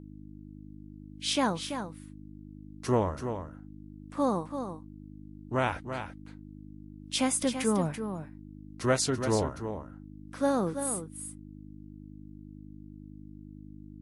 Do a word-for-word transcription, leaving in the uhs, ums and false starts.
Shelf, shelf. Drawer, drawer. Pull, pull. Rack, rack. Chest of, Chest drawer. of drawer. Dresser, Dresser drawer. drawer. Clothes. Clothes.